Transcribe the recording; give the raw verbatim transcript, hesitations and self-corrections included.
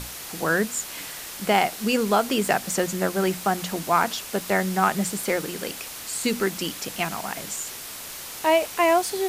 words, that we love these episodes and they're really fun to watch, but they're not necessarily like super deep to analyze. I, I also